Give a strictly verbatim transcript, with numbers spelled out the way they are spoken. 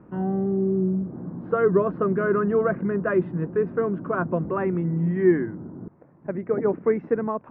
So Ross, I'm going on your recommendation. If this film's crap, I'm blaming you. Have you got your free cinema